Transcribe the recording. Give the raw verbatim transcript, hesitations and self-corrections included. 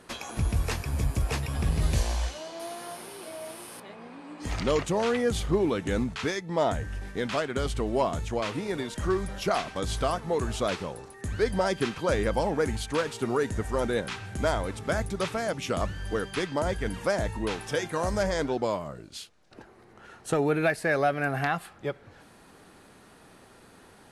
Notorious hooligan Big Mike invited us to watch while he and his crew chop a stock motorcycle. Big Mike and Clay have already stretched and raked the front end. Now it's back to the fab shop where Big Mike and Vac will take on the handlebars. So what did I say, eleven and a half? Yep.